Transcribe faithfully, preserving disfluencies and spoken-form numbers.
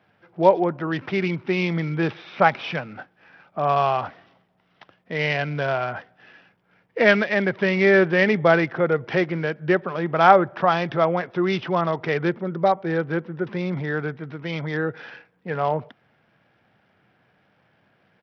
what was the repeating theme in this section? Uh, and uh, and and the thing is, anybody could have taken it differently, but I was trying to. I went through each one. Okay, this one's about this. This is the theme here. This is the theme here. You know.